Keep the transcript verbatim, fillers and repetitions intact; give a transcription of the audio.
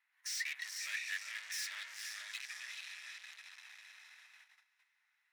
Seated by Edmund Sun.